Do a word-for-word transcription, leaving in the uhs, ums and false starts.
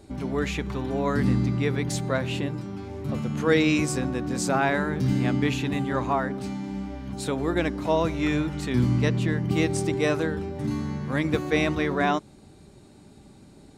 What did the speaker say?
to worship the Lord and to give expression of the praise and the desire and the ambition in your heart. So we're going to call you to get your kids together, bring the family around.